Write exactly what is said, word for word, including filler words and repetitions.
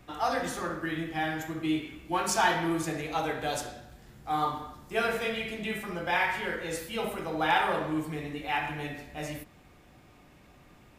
Other disordered breathing patterns would be one side moves and the other doesn't. Um, the other thing you can do from the back here is feel for the lateral movement in the abdomen as you